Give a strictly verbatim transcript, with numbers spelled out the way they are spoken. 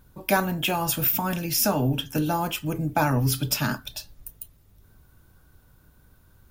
Gallon jars were finally sold, the large wooden barrels were tapped.